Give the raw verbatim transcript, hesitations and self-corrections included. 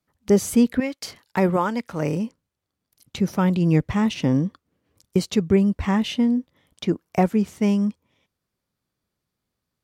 The secret, ironically, to finding your passion is to bring passion to everything